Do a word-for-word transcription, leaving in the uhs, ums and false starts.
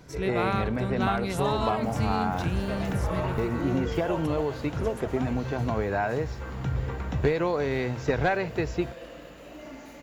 En el mes de marzo vamos a iniciar un nuevo ciclo que tiene muchas novedades, pero eh, cerrar este ciclo